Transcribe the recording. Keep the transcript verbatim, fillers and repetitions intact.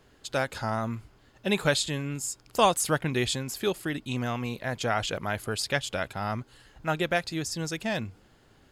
dot com. Any questions, thoughts, recommendations, feel free to email me at josh at my first sketch dot com, and I'll get back to you as soon as I can.